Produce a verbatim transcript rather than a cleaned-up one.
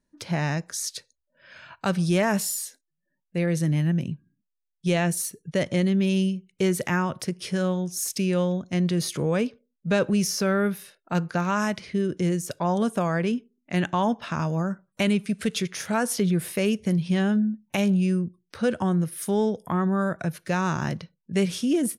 context of, yes, there is an enemy. Yes, the enemy is out to kill, steal, and destroy, but we serve a God who is all authority and all power. And if you put your trust and your faith in him and you put on the full armor of God, that he is